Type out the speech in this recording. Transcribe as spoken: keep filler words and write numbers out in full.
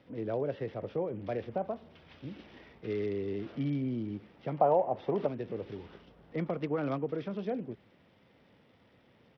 Eh, la obra se desarrolló en varias etapas eh, y se han pagado absolutamente todos los tributos, en particular en el Banco de Previsión Social.